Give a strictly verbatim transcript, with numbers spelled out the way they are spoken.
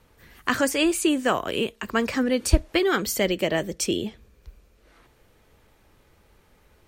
Achos es i ddoe ac mae'n cymryd tipyn o amser i gyrraedd y tŷ.